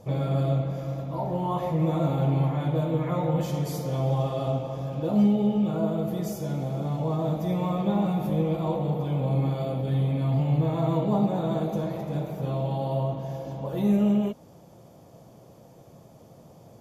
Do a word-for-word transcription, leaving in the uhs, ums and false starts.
الرحمن على العرش استوى له ما في السماوات وما في الأرض وما بينهما وما تحت الثرى وإن